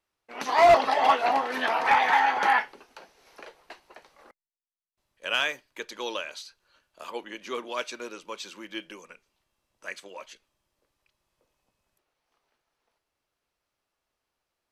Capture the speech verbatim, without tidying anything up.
And I get to go last. I hope you enjoyed watching it as much as we did doing it. Thanks for watching.